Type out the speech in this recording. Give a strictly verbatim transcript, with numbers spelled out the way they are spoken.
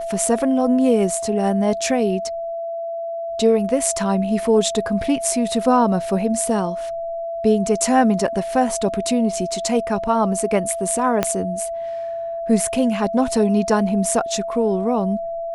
for seven long years to learn their trade. During this time he forged a complete suit of armor for himself, being determined at the first opportunity to take up arms against the Saracens, whose king had not only done him such a cruel wrong,